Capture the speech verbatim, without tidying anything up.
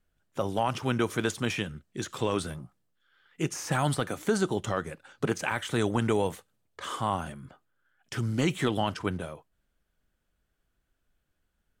The launch window for this mission is closing. It sounds like a physical target, but it's actually a window of time. To make your launch window,